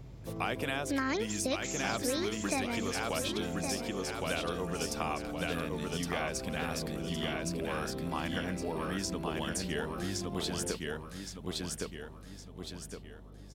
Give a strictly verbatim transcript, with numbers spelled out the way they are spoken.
I can ask Nine, these six, I can absolutely three, ridiculous seven, questions, ridiculous questions that are over the top. That are over the you top. guys can ask. You guys can ask minor and more reasonable ones here, which is the which is the which is the